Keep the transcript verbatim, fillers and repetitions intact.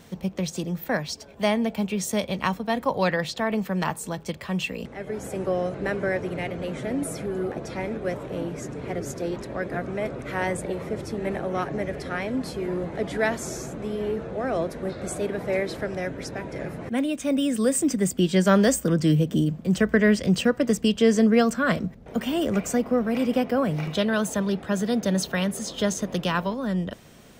to pick their seating first. Then the countries sit in alphabetical order starting from that selected country. Every single member of the United Nations who attend with a head of state or government has a fifteen minute allotment of time to address the world with the state of affairs from their perspective. Many attendees listen to the speeches on this little doohickey. Interpreters interpret the speeches in real time. Okay, it looks like we're ready to get going. General Assembly President Dennis Francis just hit the gavel and